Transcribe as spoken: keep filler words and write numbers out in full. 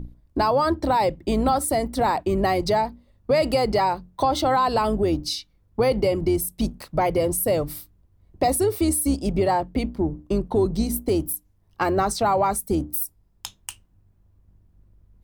na one tribe in north central in Naija wey get their cultural language wey dem dey speak by themselves. Person fit see Ibira people in Kogi State and Nasarawa State.